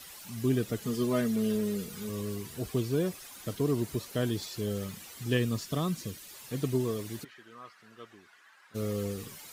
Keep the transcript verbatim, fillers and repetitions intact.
были так называемые о эф зэ, которые выпускались для иностранцев. Это было в две тысячи двенадцатом году.